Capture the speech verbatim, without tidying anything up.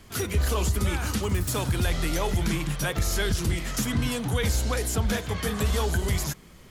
Could get close to me. Women talking like they over me, like a surgery. See me in gray sweats, I'm back up in the ovaries.